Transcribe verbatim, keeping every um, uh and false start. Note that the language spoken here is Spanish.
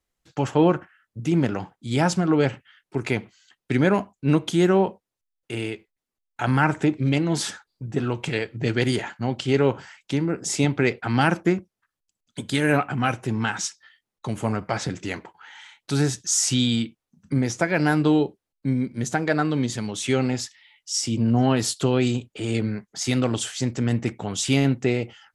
por favor, dímelo y házmelo ver, porque primero no quiero eh, amarte menos de lo que debería, ¿no? Quiero, quiero siempre amarte y quiero amarte más conforme pase el tiempo. Entonces, si me está ganando, me están ganando mis emociones, si no estoy eh, siendo lo suficientemente consciente,